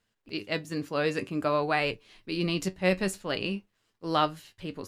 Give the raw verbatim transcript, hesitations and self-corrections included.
it ebbs and flows, it can go away, but you need to purposefully love people